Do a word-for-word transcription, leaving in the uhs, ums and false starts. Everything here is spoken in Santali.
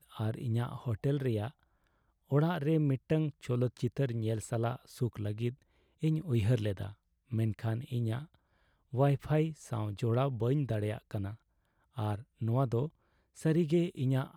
ᱟᱨ ᱤᱧᱟᱹᱜ ᱦᱳᱴᱮᱞ ᱨᱮᱭᱟᱜ ᱚᱲᱟᱜ ᱨᱮ ᱢᱤᱫᱴᱟᱝ ᱪᱚᱞᱚᱛ ᱪᱤᱛᱟᱹᱨ ᱧᱮᱞ ᱥᱟᱞᱟᱜ ᱥᱩᱠ ᱞᱟᱹᱜᱤᱫ ᱤᱧ ᱩᱭᱦᱟᱹᱨ ᱞᱮᱫᱟ, ᱢᱮᱱᱠᱷᱟᱱ ᱤᱧᱟᱹᱜ ᱳᱣᱟᱭᱼᱯᱷᱟᱭ ᱥᱟᱶ ᱡᱚᱲᱟᱣ ᱵᱟᱹᱧ ᱫᱟᱲᱮᱭᱟᱜ ᱠᱟᱱᱟ ᱟᱨ ᱱᱚᱶᱟ ᱫᱚ ᱥᱟᱹᱨᱤᱜᱮ ᱤᱧᱟᱹᱜ